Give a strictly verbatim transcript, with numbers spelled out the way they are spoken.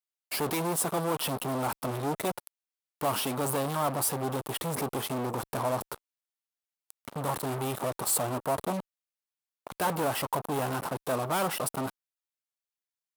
Sötét éjszaka volt, senki nem látta meg őket. Plansé gazdája nyalába szegődött, és tíz lépésig mögötte haladt. D'Artagnan végighaladt a szarnyaparton. A tárgyalások kapuján áthagyta el a város, aztán